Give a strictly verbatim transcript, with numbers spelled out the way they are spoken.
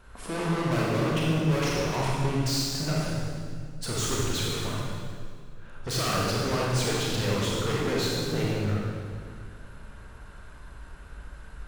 Forward by low keen rush will often leads to nothing, so swift is her flight. Besides, a blind search entails a great risk of leaving her.